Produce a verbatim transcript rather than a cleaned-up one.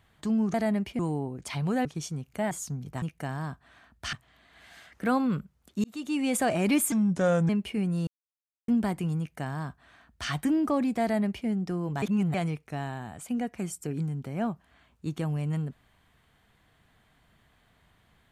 뚱우다라는 표현도 잘못 알고 계시니까 맞습니다. 그러니까 바. 그럼 이기기 위해서 애를 쓴다는 표현이 바등바등이니까 바등거리다라는 표현도 맞는 게 아닐까 생각할 수도 있는데요. 이 경우에는